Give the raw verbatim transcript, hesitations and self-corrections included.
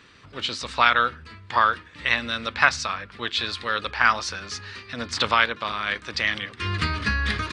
which is the flatter part, and then the Pest side, which is where the palace is, and it's divided by the Danube.